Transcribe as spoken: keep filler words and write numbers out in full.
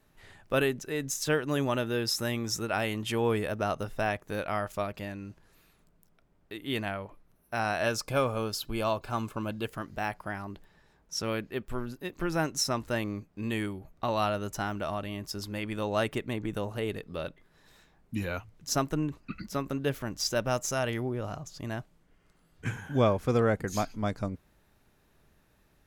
But it's it's certainly one of those things that I enjoy about the fact that our fucking, you know, uh, as co-hosts, we all come from a different background. So it it, pre- it presents something new a lot of the time to audiences. Maybe they'll like it, maybe they'll hate it, but yeah, it's something something different. Step outside of your wheelhouse, you know? Well, for the record, my, my con-